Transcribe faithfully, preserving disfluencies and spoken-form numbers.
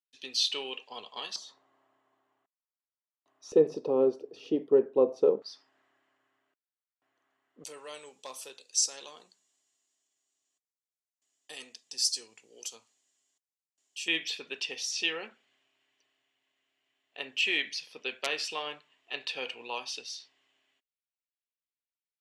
has been stored on ice. Sensitized sheep red blood cells. Veronal buffered saline. And distilled water. Tubes for the test sera. And tubes for the baseline and total lysis.